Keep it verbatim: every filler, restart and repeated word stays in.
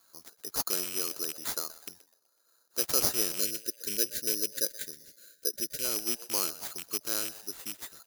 exclaimed the old lady sharply. Let us hear none of the conventional objections that deter weak minds from preparing for the future.